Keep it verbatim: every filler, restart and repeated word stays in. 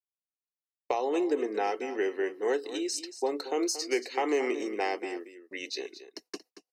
Following the Minabe River northeast, one comes to the Kamiminabe region.